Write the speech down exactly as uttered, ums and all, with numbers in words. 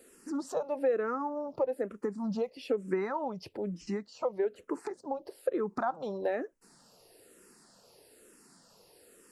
Mesmo sendo verão, por exemplo, teve um dia que choveu e, tipo, o dia que choveu, tipo, fez muito frio pra mim, né?